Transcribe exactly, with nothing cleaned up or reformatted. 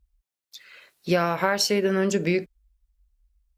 Ya, her şeyden önce büyük